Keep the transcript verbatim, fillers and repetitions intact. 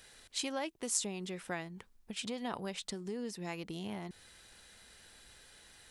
She liked the stranger friend, but she did not wish to lose Raggedy Ann.